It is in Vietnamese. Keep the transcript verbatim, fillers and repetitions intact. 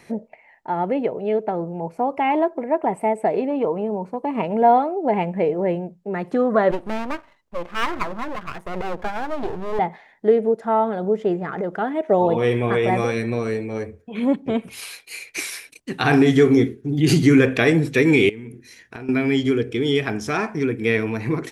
Ờ, ví dụ như từ một số cái rất rất là xa xỉ, ví dụ như một số cái hãng lớn về hàng hiệu hiện mà chưa về Việt Nam á, thì Thái hầu hết là họ sẽ đều có, ví dụ như là Louis Vuitton hoặc là Gucci thì họ đều có hết rồi. Mời Hoặc mời là mời mời mời anh đi du nghiệp du, du lịch trải trải nghiệm, anh đang đi du lịch kiểu như hành xác du lịch nghèo mà em bắt